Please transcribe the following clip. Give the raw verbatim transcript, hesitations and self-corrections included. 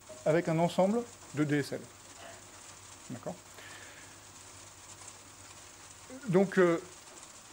avec un ensemble de D S L. D'accord ? Donc, euh,